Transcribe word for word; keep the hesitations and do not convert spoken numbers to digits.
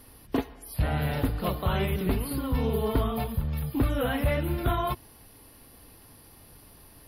แสบเข้าไปถึงสวงเมื่อเห็นน้อง